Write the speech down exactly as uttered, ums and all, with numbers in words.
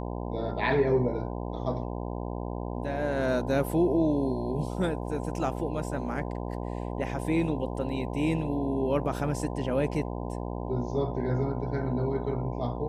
ده ده عالي قوي ده ده خطر. ده ده فوق و... تطلع فوق مثلا معاك لحافين وبطانيتين واربع خمس ست جواكت. بالظبط كده زي ما انت فاهم اللي هو كنا بنطلع فوق